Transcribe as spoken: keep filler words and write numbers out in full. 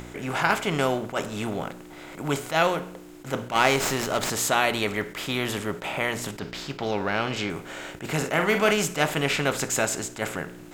You have to know what you want. Without the biases of society, of your peers, of your parents, of the people around you, because everybody's definition of success is different.